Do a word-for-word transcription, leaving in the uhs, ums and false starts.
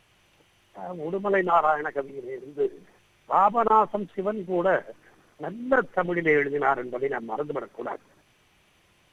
உடுமலை நாராயண கவியிலிருந்து பாபநாசம் சிவன் கூட நல்ல தமிழிலே எழுதினார் என்பதை நாம் மறந்துவிடக்கூடாது.